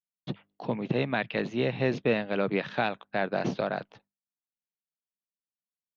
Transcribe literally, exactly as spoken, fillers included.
کمیته مرکزی حزب انقلابی خلق در دست دارد.